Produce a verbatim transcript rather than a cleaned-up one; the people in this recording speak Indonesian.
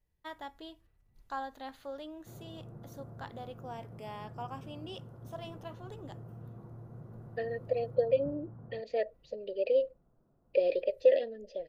tapi kalau traveling sih suka dari keluarga. Kalau Kak Vindi sering traveling nggak? Uh, traveling uh, saya sendiri dari kecil emang jarang